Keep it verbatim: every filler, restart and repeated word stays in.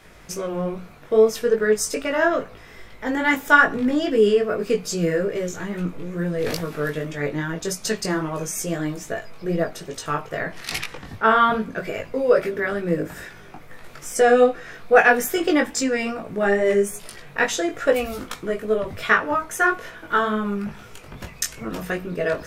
Little holes for the birds to get out. And then I thought maybe what we could do is, I am really overburdened right now. I just took down all the ceilings that lead up to the top there. Um, okay, oh, I can barely move. So what I was thinking of doing was actually putting like little catwalks up. Um, I don't know if I can get out